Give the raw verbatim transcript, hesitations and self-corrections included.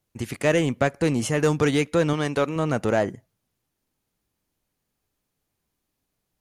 Identificar el impacto inicial de un proyecto en un entorno natural.